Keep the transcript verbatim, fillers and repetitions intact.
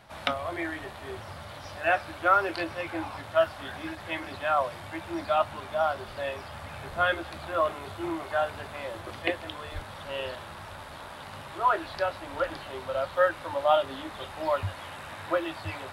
Uh, let me read it to you. And after John had been taken into custody, Jesus came into Galilee, preaching the gospel of God and saying, the time is fulfilled and the kingdom of God is at hand. Repent and believe. And really discussing witnessing, but I've heard from a lot of the youth before that witnessing is